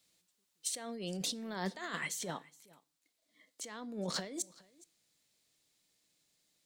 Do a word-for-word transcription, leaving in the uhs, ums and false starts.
湘云听了大笑，贾母很